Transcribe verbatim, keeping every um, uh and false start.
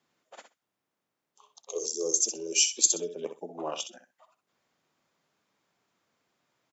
как сделать стреляющие пистолеты легкобумажные